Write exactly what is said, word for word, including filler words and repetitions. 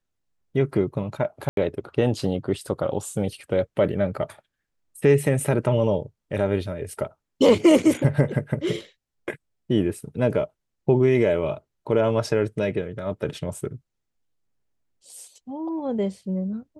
よくこのか海外とか現地に行く人からおすすめ聞くと、やっぱりなんか、精選されたものを選べるじゃないですか。いいですね。なんか、ホグ以外は、これあんま知られてないけど、みたいなのあったりします？そうですね。なん